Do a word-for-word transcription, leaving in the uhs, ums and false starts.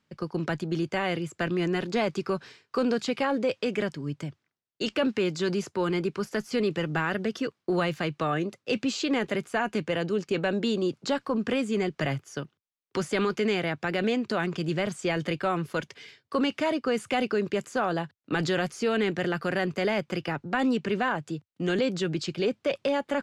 ecocompatibilità e risparmio energetico, con docce calde e gratuite. Il campeggio dispone di postazioni per barbecue, wifi point e piscine attrezzate per adulti e bambini già compresi nel prezzo. Possiamo ottenere a pagamento anche diversi altri comfort, come carico e scarico in piazzola, maggiorazione per la corrente elettrica, bagni privati, noleggio biciclette e attrazioni